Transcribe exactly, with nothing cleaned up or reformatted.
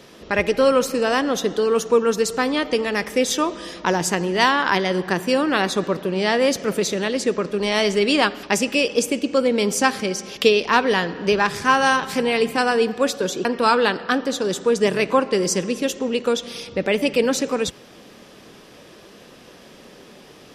para que todos los ciudadanos en todos los pueblos de España tengan acceso a la sanidad, a la educación, a las oportunidades profesionales y oportunidades de vida. Así que este tipo de mensajes que hablan de bajada generalizada de impuestos y tanto hablan antes o después de recorte de servicios públicos, me parece que no se corresponde.